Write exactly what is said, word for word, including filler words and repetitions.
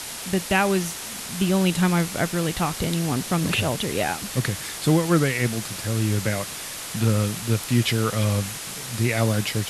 but that was the only time I've, I've really talked to anyone from the okay. shelter, yeah. Okay. So what were they able to tell you about the the future of the Allied Church